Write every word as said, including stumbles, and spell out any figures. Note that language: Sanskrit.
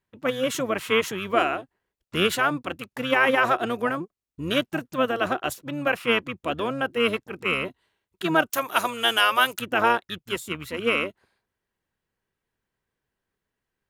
कतिपयेषु वर्षेषु इव तेषां प्रतिक्रियायाः अनुगुणं नेतृत्वदलः अस्मिन् वर्षेऽपि पदोन्नतेः कृते किमर्थम् अहं न नामाङ्कितः इत्यस्य विषये